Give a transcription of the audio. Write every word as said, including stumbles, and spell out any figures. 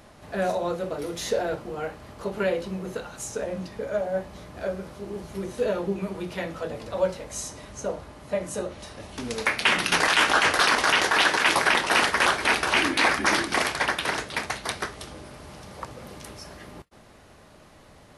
uh, all the Baloch uh, who are cooperating with us and uh, uh, with uh, whom we can collect our texts. So, thanks a lot. Thank you.